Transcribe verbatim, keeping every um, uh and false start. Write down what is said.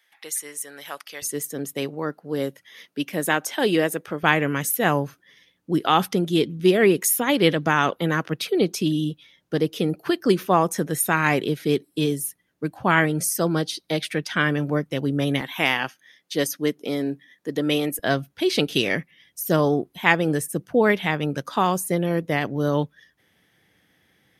practices in the healthcare systems they work with, because I'll tell you, as a provider myself, we often get very excited about an opportunity, but it can quickly fall to the side if it is requiring so much extra time and work that we may not have just within the demands of patient care. So having the support, having the call center that will